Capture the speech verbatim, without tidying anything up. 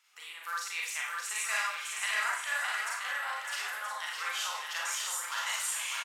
the University of San Francisco, and director of the Juvenile and Racial Justice Clinics.